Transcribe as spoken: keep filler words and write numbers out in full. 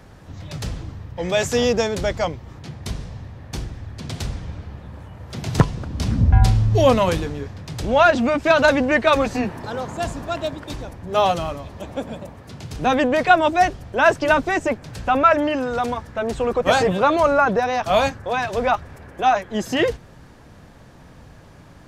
On va essayer David Beckham. Oh non, il est mieux. Moi, je veux faire David Beckham aussi. Alors ça, c'est pas David Beckham. Non, non, non. David Beckham, en fait, là, ce qu'il a fait, c'est que t'as mal mis la main. T'as mis sur le côté. Ouais. C'est vraiment là, derrière. Ah ouais? Ouais, regarde. Là, ici.